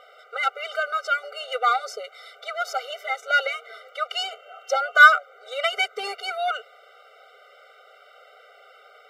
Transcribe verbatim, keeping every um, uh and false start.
मैं अपील करना चाहूंगी युवाओं से कि वो सही फैसला लें, क्योंकि जनता ये नहीं देखती है कि वो